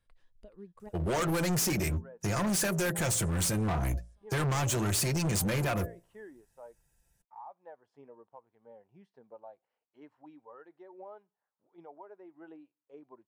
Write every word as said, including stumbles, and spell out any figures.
Award-winning seating, they always have their customers in mind. Their modular seating is made out of... I'm very curious, like, I've never seen a Republican mayor in Houston, but like, if we were to get one, you know, what are they really able to